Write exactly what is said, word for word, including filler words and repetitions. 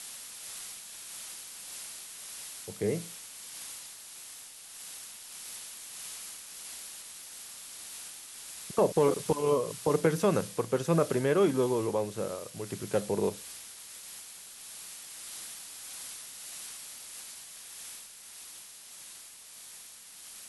Ok. No, por, por, por persona, por persona primero y luego lo vamos a multiplicar por dos.